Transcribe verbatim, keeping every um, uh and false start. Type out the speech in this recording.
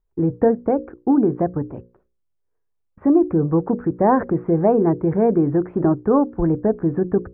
les Toltecs ou les Zapothèques. Ce n'est que beaucoup plus tard que s'éveille l'intérêt des Occidentaux pour les peuples autochtones.